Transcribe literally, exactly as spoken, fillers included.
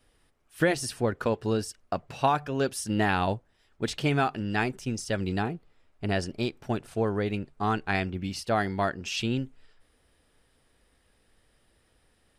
Francis Ford Coppola's Apocalypse Now, which came out in nineteen seventy-nine and has an eight point four rating on IMDb, starring Martin Sheen.